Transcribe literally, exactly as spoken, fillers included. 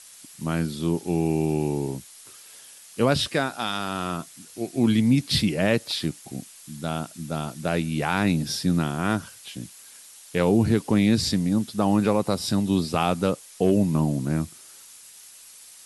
Mas o... o... eu acho que a, a, o, o limite ético da, da, da I A em si na arte é o reconhecimento de onde ela está sendo usada ou não, né?